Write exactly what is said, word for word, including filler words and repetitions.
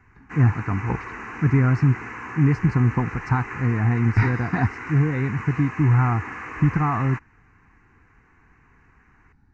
ja. Og domprovst. Og det er også en, næsten som en form for tak, at jeg har inviteret dig herind, fordi du har bidraget